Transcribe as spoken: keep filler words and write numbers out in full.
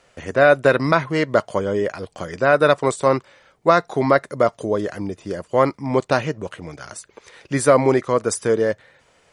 هدایت در محو بقایای القاعده در افغانستان و کمک به قوای امنیتی افغان متحد باقی مانده است. لیزا مونیکا دستور